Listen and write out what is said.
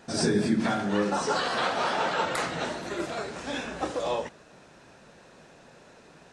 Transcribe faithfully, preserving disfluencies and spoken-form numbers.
To say a few kind words. Oh.